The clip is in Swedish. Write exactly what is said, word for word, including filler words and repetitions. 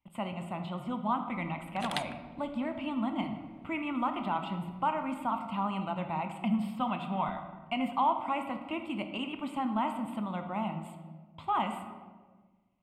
Setting essentials you'll want for your next getaway, like European linen, premium luggage options, buttery soft Italian leather bags, and so much more. And it's all priced at fifty to eighty percent less than similar brands. Plus,